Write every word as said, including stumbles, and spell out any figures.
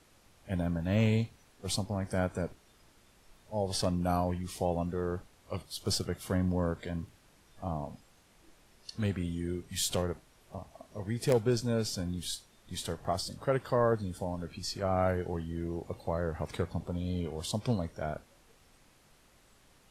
an M and A or something like that, that all of a sudden now you fall under a specific framework, and um, maybe you, you start a, a retail business and you you start processing credit cards and you fall under P C I, or you acquire a healthcare company or something like that.